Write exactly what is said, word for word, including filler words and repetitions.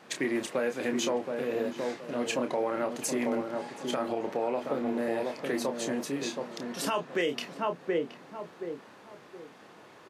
experienced player for him, so uh, you know, I just want to go on and help the team and try and hold the ball up and uh, create opportunities. Just how big, how big, how big.